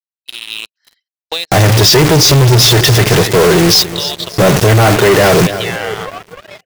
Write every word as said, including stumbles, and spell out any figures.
I have disabled some of the certificate authorities, but they're not grayed out.